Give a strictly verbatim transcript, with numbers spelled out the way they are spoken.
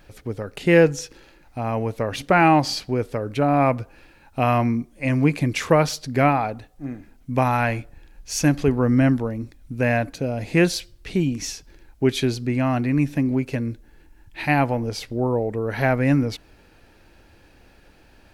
with our kids, uh, with our spouse, with our job. Um, and we can trust God mm. by simply remembering that uh, His peace, which is beyond anything we can have on this world or have in this